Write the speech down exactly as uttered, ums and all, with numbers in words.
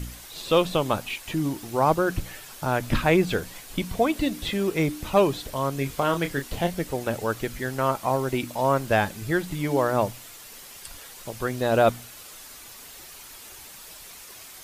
so, so much to Robert uh, Kaiser. He pointed to a post on the FileMaker Technical Network if you're not already on that. And here's the U R L. I'll bring that up.